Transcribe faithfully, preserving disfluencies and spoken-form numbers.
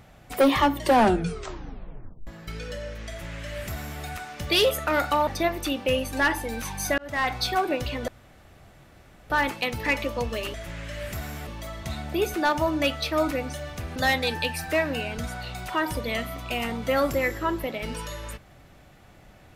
They have done. These are all activity-based lessons so that children can learn in a fun and practical way. These levels make children's learning experience positive and build their confidence.